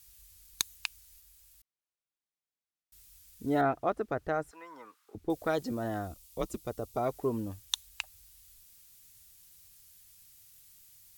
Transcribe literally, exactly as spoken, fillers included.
Nea ɔte pata ase no nyim opoku agyeman a ɔte patapaa krom no.